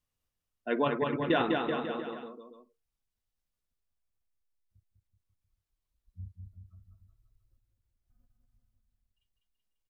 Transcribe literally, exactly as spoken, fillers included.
Hai qualche rimpianto?